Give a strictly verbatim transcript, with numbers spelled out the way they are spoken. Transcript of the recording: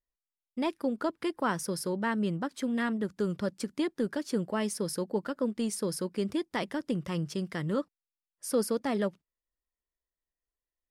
Net cung cấp kết quả xổ số ba miền Bắc Trung Nam được tường thuật trực tiếp từ các trường quay xổ số của các công ty xổ số kiến thiết tại các tỉnh thành trên cả nước. Xổ số tài lộc.